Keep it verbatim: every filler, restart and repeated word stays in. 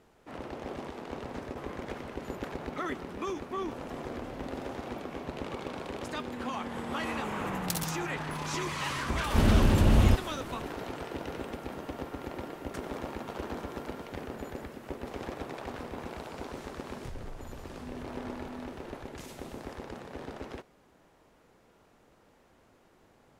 Hurry! Move! Move! Stop the car! Light it up! Shoot it! Shoot at the car! Get the motherfucker!